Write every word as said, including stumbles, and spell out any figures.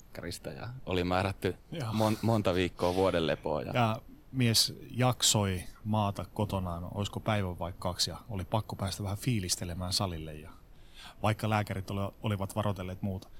telkkarista ja oli määrätty mon, monta viikkoa vuoden lepoa. Ja... ja mies jaksoi maata kotonaan, olisiko päivän vai kaksi, ja oli pakko päästä vähän fiilistelemään salille, ja vaikka lääkärit olivat varoitelleet muuta.